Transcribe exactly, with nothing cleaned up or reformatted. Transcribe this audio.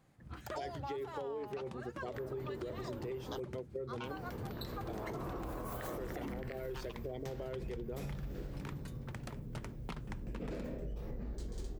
Doctor J. Foley, if you're looking for proper legal representation, look no further than him. Uh, first time home buyers, second time home buyers, get it done.